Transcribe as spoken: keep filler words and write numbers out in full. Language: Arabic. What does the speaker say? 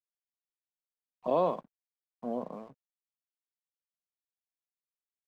اه اه اه